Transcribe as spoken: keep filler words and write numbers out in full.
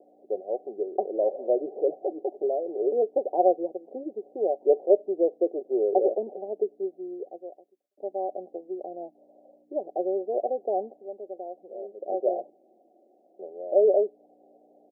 über den Haufen gelaufen, weil die relativ klein ist. Richtig, aber sie hat riesig Schuhe. Ja, trotz dieser Stöckelschuhe. Also ja. unglaublich, wie sie, also als sie war und so wie eine, ja, also so elegant runtergelaufen ist. Also, ja. Ja. Ey, ey,